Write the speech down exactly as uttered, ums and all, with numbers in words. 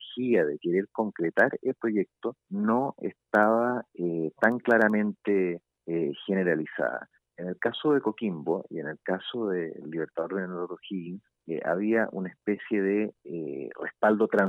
energía de querer concretar el proyecto no estaba eh, tan claramente eh, generalizada. En el caso de Coquimbo y en el caso del Libertador Bernardo O'Higgins, eh, había una especie de eh, respaldo transversal